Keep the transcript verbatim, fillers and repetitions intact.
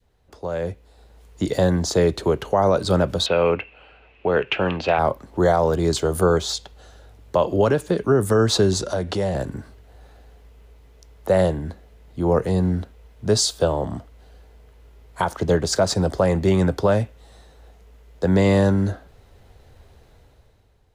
play the end, say, to a Twilight Zone episode where it turns out reality is reversed. But what if it reverses again? Then you are in this film. After they're discussing the play and being in the play, the man